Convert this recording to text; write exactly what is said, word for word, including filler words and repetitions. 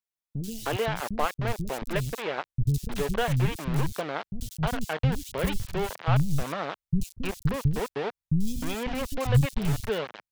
ᱟᱞᱮᱭᱟᱜ apartment complex ᱨᱮᱭᱟᱜ ᱡᱚᱵᱽᱨᱟ ᱦᱤᱲᱤᱡ ᱧᱩᱨᱩᱜ ᱠᱟᱱᱟ ᱟᱨ ᱟᱹᱰᱤ ᱵᱟᱹᱲᱤᱡ ᱥᱚ ᱟᱨ ᱚᱱᱟ ᱤᱯᱠᱟᱹ ᱥᱚ ᱫᱚ ᱧᱮᱧᱮᱞᱤᱭᱟᱹ ᱠᱚ ᱞᱟᱹᱜᱤᱫ ᱦᱤᱨᱠᱟᱹ ᱟᱱᱟᱜ ᱾